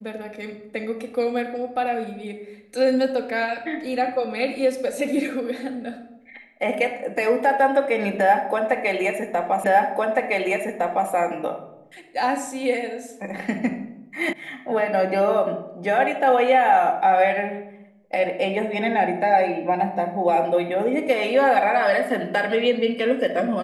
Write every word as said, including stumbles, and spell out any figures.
¿Verdad que tengo que comer como para vivir? Entonces me toca ir a comer y después seguir jugando. Es que te gusta tanto que ni te das cuenta que el día se está pasando, te das cuenta que el día se está pasando. Así es. Bueno, yo, yo ahorita voy a, a ver, er- ellos vienen ahorita y van a estar jugando. Yo dije que iba a agarrar a ver, a sentarme bien, bien qué es lo que están jugando.